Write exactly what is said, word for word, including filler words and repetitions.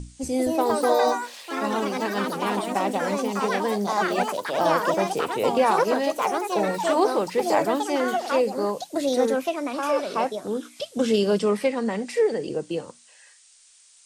心放松，然后你看看怎么样去把甲状腺这个问题呃给它解决掉。因为嗯，据我所知，甲状腺这个不是一个就是非常难治的一个病，并不是一个就是非常难治的一个病。